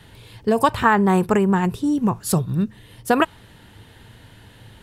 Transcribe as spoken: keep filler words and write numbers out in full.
แล้วก็ทานในปริมาณที่เหมาะสมสำหรับ